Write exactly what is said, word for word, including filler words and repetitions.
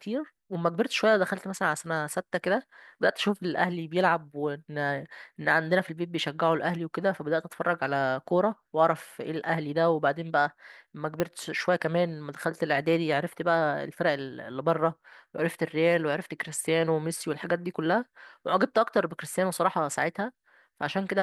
كتير. وما كبرت شويه دخلت مثلا على سنه سته كده، بدات اشوف الاهلي بيلعب، وان ان عندنا في البيت بيشجعوا الاهلي وكده، فبدات اتفرج على كوره واعرف ايه الاهلي ده. وبعدين بقى لما كبرت شويه كمان، لما دخلت الاعدادي، عرفت بقى الفرق اللي بره، وعرفت الريال وعرفت كريستيانو وميسي والحاجات دي كلها، وعجبت اكتر بكريستيانو صراحه ساعتها. فعشان كده